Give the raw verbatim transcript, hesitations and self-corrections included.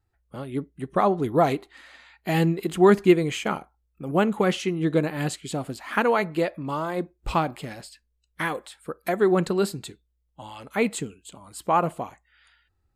Well, you're, you're probably right, and it's worth giving a shot. The one question you're going to ask yourself is, how do I get my podcast out for everyone to listen to? On iTunes, on Spotify.